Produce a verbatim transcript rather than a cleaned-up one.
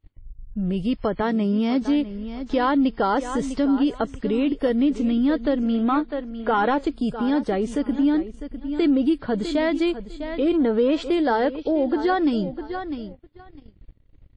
मिगी पता नेईं ऐ जे क्या निकास सिस्टम गी अपग्रेड करने जनेहियां तरमीमां कारा च कीतियां जाई सकदियां न ते मिगी खदशा ऐ जे एह् नवेश दे लायक होग जां नेईं।